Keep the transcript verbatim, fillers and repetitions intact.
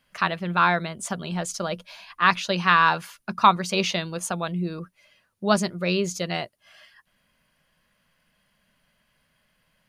kind of environment suddenly has to like actually have a conversation with someone who wasn't raised in it.